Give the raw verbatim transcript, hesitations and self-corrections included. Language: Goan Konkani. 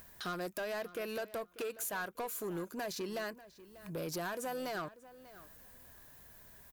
हांवें तयार केल्लो तो केक सारको फुलूंक नाशिल्ल्यान बेजार जाल्लें हांव.